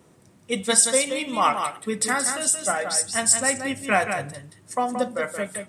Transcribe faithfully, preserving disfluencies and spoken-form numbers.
It was faintly marked with transverse stripes and slightly flattened from the perfect